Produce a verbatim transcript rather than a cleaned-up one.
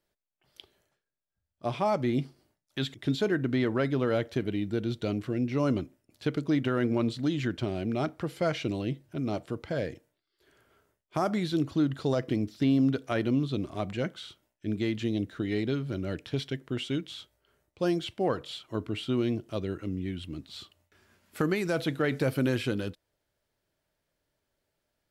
A hobby is considered to be a regular activity that is done for enjoyment, typically during one's leisure time, not professionally and not for pay. Hobbies include collecting themed items and objects, engaging in creative and artistic pursuits, playing sports, or pursuing other amusements. For me, that's a great definition. It's